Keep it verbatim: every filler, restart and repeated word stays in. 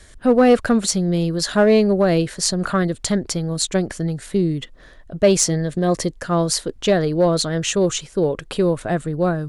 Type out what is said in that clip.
Her way of comforting me was hurrying away for some kind of tempting or strengthening food. A basin of melted calves' foot jelly was, I am sure she thought, a cure for every woe.